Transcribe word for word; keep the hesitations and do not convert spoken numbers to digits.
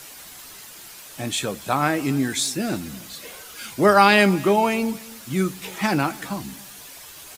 and shall die in your sins. Where I am going, you cannot come.